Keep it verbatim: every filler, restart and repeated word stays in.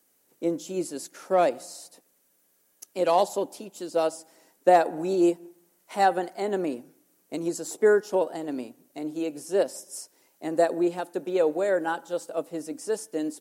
in Jesus Christ. It also teaches us that we have an enemy, and he's a spiritual enemy, and he exists, and that we have to be aware not just of his existence,